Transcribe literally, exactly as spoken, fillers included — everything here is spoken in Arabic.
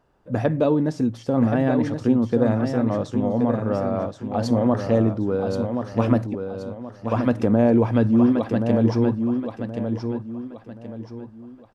بحب قوي الناس اللي بتشتغل معايا يعني شاطرين وكده، يعني مثلا اسمه عمر، آه، اسمه عمر خالد و... واحمد ك- واحمد كمال واحمد يو واحمد كمال جو واحمد كمال جو